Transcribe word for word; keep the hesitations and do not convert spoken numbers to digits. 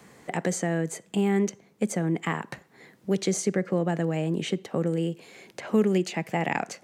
episodes and its own app, which is super cool, by the way, and you should totally, totally check that out.